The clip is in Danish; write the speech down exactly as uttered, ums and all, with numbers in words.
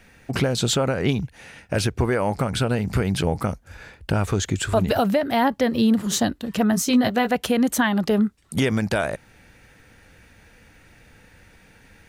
klasser, så er der en, altså på hver årgang, så er der en på ens årgang, der har fået skizofreni. Og, og hvem er den ene procent? Kan man sige, hvad, hvad kendetegner dem? Jamen, der er